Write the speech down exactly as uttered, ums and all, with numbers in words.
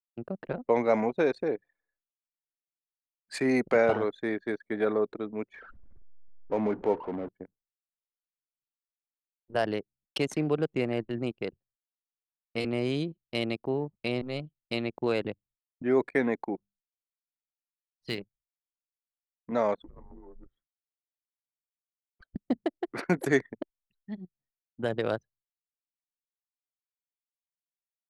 cinco, creo. Pongamos ese. Sí, Epa, perro, sí, sí, es que ya lo otro es mucho. O muy poco, más bien. dale. ¿Qué símbolo tiene el níquel? Ni, Nq, N, Nql. Digo que N Q. Sí. No, su- sí. Dale, vas.